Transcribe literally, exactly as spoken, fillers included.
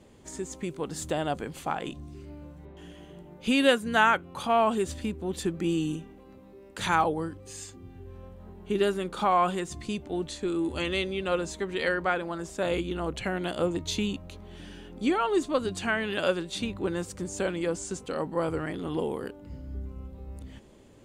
his people to stand up and fight. He does not call his people to be cowards. He doesn't call his people to, and then, you know, the scripture, everybody want to say, you know, turn the other cheek. You're only supposed to turn the other cheek when it's concerning your sister or brother in the Lord.